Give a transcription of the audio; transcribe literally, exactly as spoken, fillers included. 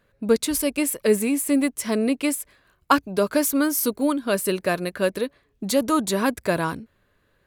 بہٕ چھس أکس عزیز سٕنٛد ژھننہٕ کس اتھ دۄکھس منٛز سکون حٲصل کرنہٕ خٲطرٕ جدوجہد کران۔